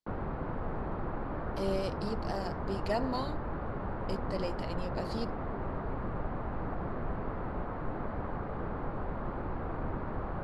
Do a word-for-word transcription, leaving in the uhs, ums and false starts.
آآ يبقى بيجمّع التلاتة، يعني يبقى في